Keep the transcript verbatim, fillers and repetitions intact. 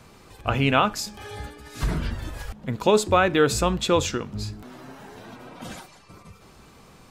a Hinox, and close by there are some chill shrooms.